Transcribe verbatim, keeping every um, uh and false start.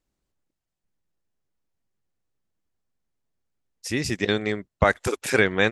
Sí, sí tiene un impacto tremendo.